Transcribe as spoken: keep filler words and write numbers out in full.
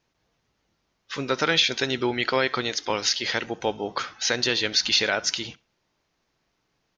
Fundatorem świątyni był Mikołaj Koniec Polski, herbu Pobóg, sędzia ziemski sieradzki.